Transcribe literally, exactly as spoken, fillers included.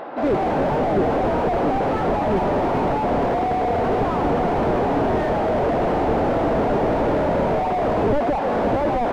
Baca, baca.